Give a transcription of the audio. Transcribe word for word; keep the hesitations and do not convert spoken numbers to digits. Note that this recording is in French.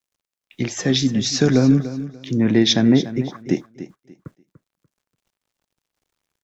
Il s'agit du seul homme qui ne l'ait jamais écoutée.